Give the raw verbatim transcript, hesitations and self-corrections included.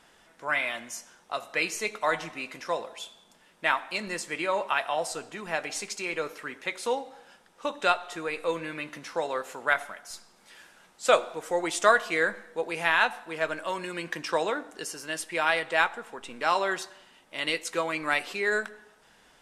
brands of basic R G B controllers. Now, in this video, I also do have a sixty-eight oh three Pixel hooked up to a ONUMEN controller for reference. So, before we start here, what we have, we have an ONUMEN controller. This is an S P I adapter, fourteen dollars, and it's going right here